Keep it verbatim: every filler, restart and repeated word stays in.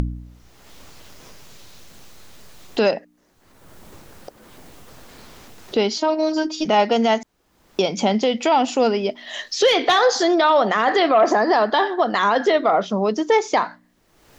对对，上工资替代更加眼前最壮硕的一，所以当时你知道我拿这本儿，我想想，当时我拿到这本儿的时候，我就在想。